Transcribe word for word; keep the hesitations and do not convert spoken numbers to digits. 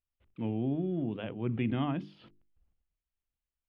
Oh, that would be nice.